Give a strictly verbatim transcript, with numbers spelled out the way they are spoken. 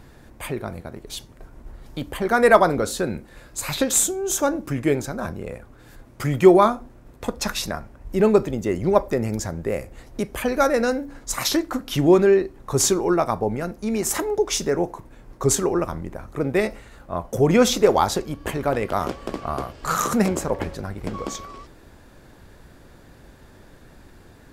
팔간회가 되겠습니다. 이 팔간회라고 하는 것은 사실 순수한 불교 행사는 아니에요. 불교와 토착신앙 이런 것들이 이제 융합된 행사인데, 이 팔간회는 사실 그 기원을 거슬러 올라가 보면 이미 삼국시대로 거슬러 올라갑니다. 그런데 고려시대에 와서 이 팔간회가 큰 행사로 발전하게 된 거죠.